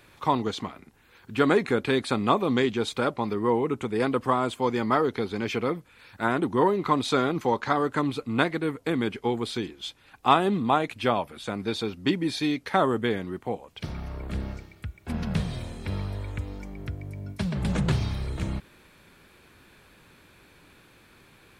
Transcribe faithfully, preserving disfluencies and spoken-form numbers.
Congressman, Jamaica takes another major step on the road to the Enterprise for the Americas initiative and growing concern for CARICOM's negative image overseas. I'm Mike Jarvis, and this is B B C Caribbean Report.